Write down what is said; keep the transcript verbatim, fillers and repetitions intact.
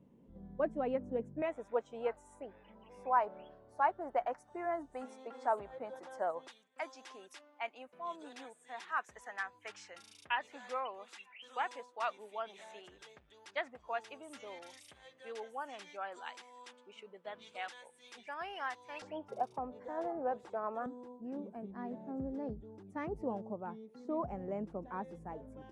What you are yet to experience is what you yet to see. Swipe. Swipe is the experience-based picture we paint to tell, educate, and inform you perhaps it's an non-fiction. As we grow, swipe is what we want to see. Just because even though we will want to enjoy life, we should be then careful. Drawing your attention to a compelling web drama you and I can relate. Time to uncover, show and learn from our society.